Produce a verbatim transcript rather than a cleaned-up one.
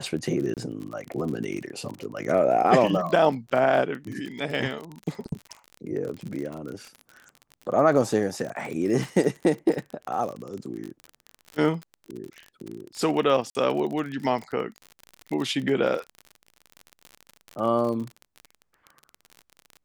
potatoes and like lemonade or something. Like I, I don't know. Down bad if you eating the ham. Yeah, to be honest. But I'm not gonna sit here and say I hate it. I don't know. It's weird. Yeah. It's weird. It's weird. So what else? Uh, what What did your mom cook? What was she good at? Um,